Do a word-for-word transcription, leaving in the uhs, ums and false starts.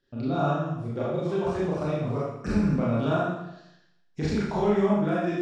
נדל"ן ובהרבה דברים אחרים בחיים, אבל בנדל"ן יש לי כל יום בליינד